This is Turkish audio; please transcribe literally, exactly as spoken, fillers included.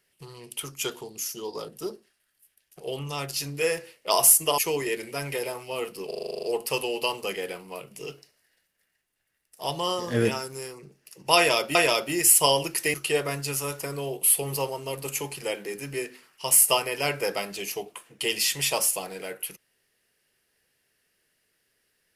Hmm, Türkçe konuşuyorlardı. Onun haricinde ya aslında çoğu yerinden gelen vardı. O- Orta Doğu'dan da gelen vardı. Ama Evet. yani bayağı bir bayağı bir sağlık değil. Türkiye bence zaten o son zamanlarda çok ilerledi. Bir hastaneler de bence çok gelişmiş hastaneler.